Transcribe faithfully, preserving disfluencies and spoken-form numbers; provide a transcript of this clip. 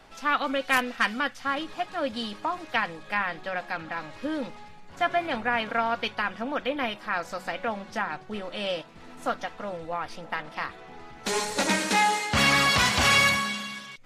ชาวอเมริกันหันมาใช้เทคโนโลยีป้องกันการโจรกรรมรังผึ้งจะเป็นอย่างไรรอติดตามทั้งหมดได้ในข่าวสดสายตรงจาก วี โอ เอ สดจากกรุงวอชิงตันค่ะ